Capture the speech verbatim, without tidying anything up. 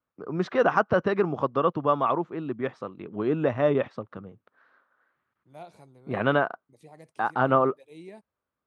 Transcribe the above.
مش كده، حتى تاجر مخدرات وبقى معروف إيه اللي بيحصل وإيه اللي هيحصل كمان. لأ خلّي يعني بالك، أنا ده في حاجات أ كتير أنا أوي أقول إدارية